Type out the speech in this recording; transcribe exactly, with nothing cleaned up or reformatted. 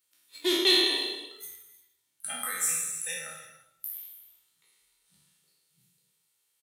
I'm crazy. They know.